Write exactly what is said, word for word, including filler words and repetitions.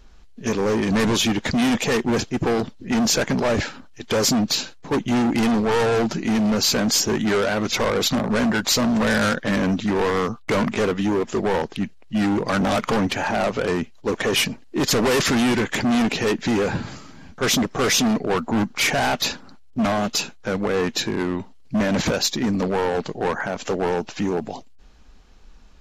It enables you to communicate with people in Second Life. It doesn't put you in world in the sense that your avatar is not rendered somewhere and you don't get a view of the world. You you are not going to have a location. It's a way for you to communicate via person-to-person or group chat, not a way to manifest in the world or have the world viewable.